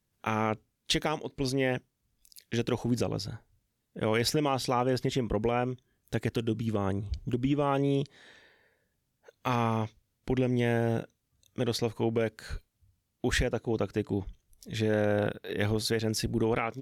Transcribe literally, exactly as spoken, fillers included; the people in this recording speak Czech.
A čekám od Plzně, že trochu víc zaleze. Jo, jestli má Slavia s něčím problém, tak je to dobývání. Dobývání a podle mě Miroslav Koubek už je takovou taktiku, že jeho svěřenci budou hrát